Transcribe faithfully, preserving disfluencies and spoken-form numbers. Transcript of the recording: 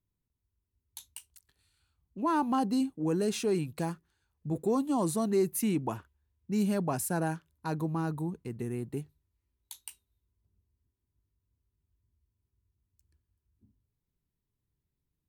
Nwa amadi Wole Soyinka bụkwa onye ọzọ na-eti ịgba n'ihe gbasara agụmagụ ederede.